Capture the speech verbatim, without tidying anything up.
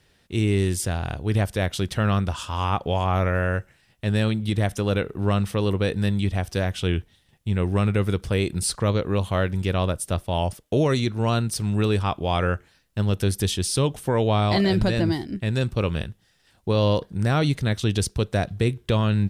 is uh, we'd have to actually turn on the hot water, and then you'd have to let it run for a little bit, and then you'd have to actually, you know, run it over the plate and scrub it real hard and get all that stuff off. Or you'd run some really hot water and let those dishes soak for a while. And then and put then, them in. And then put them in. Well, now you can actually just put that baked on